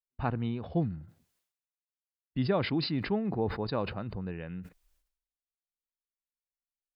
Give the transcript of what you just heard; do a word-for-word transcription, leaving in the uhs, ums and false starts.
Padme Hum。比较熟悉中国佛教传统的人